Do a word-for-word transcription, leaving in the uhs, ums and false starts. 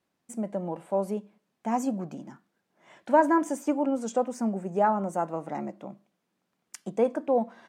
с метаморфози тази година. Това знам със сигурност, защото съм го видяла назад във времето. И тъй като